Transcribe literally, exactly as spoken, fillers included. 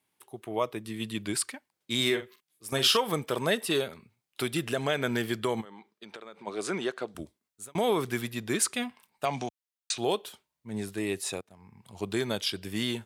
купувати ді ві ді-диски. І знайшов в інтернеті тоді для мене невідомий інтернет-магазин Якабу. Замовив ді ві ді-диски, там був слот, мені здається, там година чи дві